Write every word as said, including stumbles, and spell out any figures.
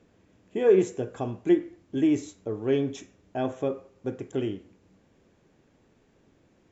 here is the complete list arranged alphabetically